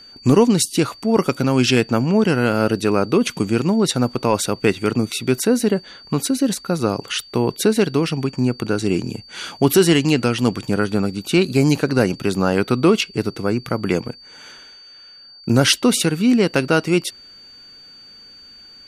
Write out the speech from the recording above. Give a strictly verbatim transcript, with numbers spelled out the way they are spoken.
Но ровно с тех пор, как она уезжает на море, родила дочку, вернулась, она пыталась опять вернуть к себе Цезаря, но Цезарь сказал, что Цезарь должен быть не подозрение. У Цезаря не должно быть нерожденных детей, я никогда не признаю эту дочь, это твои проблемы. На что Сервилия тогда ответила: